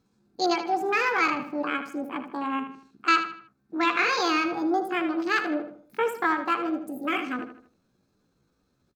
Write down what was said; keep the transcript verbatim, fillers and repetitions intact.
You know, there's not a lot of food options up there. Uh, where I am, in Midtown Manhattan, first of all, that one does not have